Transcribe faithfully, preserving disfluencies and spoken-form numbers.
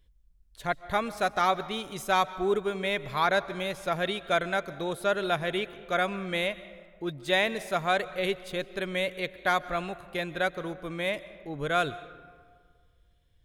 छठम शताब्दी ईसा पूर्वमे भारतमे शहरीकरणक दोसर लहरिक क्रममे उज्जैन शहर एहि क्षेत्रमे एकटा प्रमुख केन्द्रक रूपमे उभरल।